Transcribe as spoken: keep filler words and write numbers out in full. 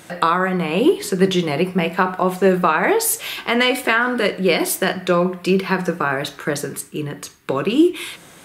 R N A, so the genetic makeup of the virus, and they found that yes, that dog did have the virus presence in its body.